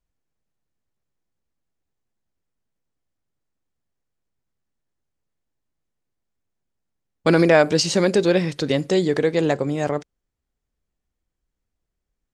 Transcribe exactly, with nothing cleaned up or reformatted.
Bueno, mira, precisamente tú eres estudiante y yo creo que la comida rápida